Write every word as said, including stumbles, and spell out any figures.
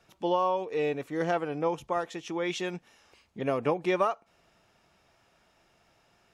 below. And if you're having a no spark situation, you know, don't give up.